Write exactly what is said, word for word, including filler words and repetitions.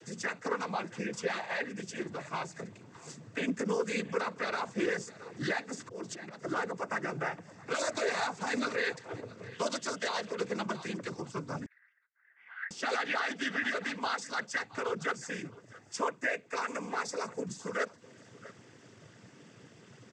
चक्कर माल खींचे है चीज खास करके पिंक नोदी बड़ा प्यारा फेस लेग स्कोर चेहरा लाग पता करता है लगा तो यार फाइनल रेट तो तो चलते आज को लेके नंबर तीन के खूबसूरत चला जी आज की वीडियो दी माशाल्लाह चेक करो जर्सी छोटे कान माशाल्लाह खूबसूरत